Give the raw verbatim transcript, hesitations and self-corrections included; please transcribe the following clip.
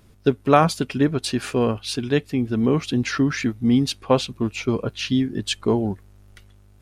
The blasted liberty for selecting the most intrusive means possible to achieve its goal.